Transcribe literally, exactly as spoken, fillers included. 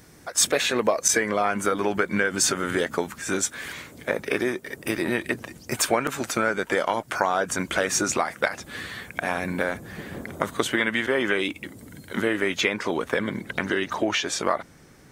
special about seeing lions are a little bit nervous of a vehicle, because it, it, it, it, it, it's wonderful to know that there are prides and places like that. And uh, of course we're going to be very, very, very, very gentle with them and, and very cautious about it.